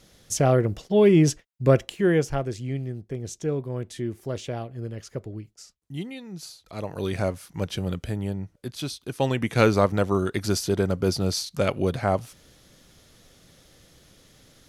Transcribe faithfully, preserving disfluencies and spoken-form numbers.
salaried employees, but curious how this union thing is still going to flesh out in the next couple of weeks. Unions, I don't really have much of an opinion. It's just, if only because I've never existed in a business that would have